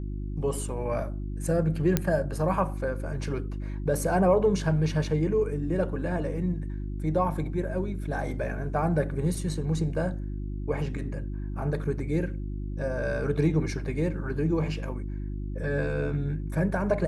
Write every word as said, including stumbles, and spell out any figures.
بص، هو سبب كبير ف- بصراحه في, في انشيلوتي. بس انا برضو مش هم مش هشيله الليله كلها، لان في ضعف كبير قوي في لعيبه. يعني انت عندك فينيسيوس الموسم ده وحش جدا، عندك روديجير، آه رودريجو مش روديجير، رودريجو وحش قوي. آم، فانت عندك